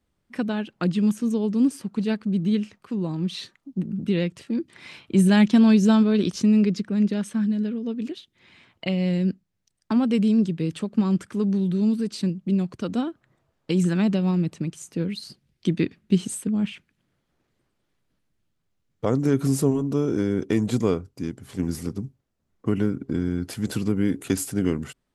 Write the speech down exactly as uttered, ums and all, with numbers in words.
Kadar acımasız olduğunu sokacak bir dil kullanmış d direkt film. İzlerken o yüzden böyle içinin gıcıklanacağı sahneler olabilir. Emm, ama dediğim gibi çok mantıklı bulduğumuz için bir noktada, e, izlemeye devam etmek istiyoruz gibi bir hissi var. Ben de yakın zamanda e, Angela diye bir film izledim. Böyle e, Twitter'da bir kestini görmüştüm.